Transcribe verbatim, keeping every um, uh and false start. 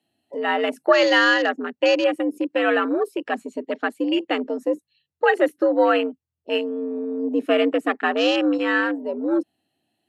la la escuela, las materias en sí, pero la música sí se te facilita. Entonces, pues estuvo en en diferentes academias de música.